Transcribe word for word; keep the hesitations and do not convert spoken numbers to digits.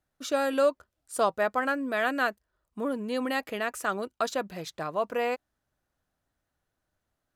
कुशळ लोक सोंपेपणान मेळनात म्हूण निमण्या खिणाक सांगून अशें भेश्टावप रे?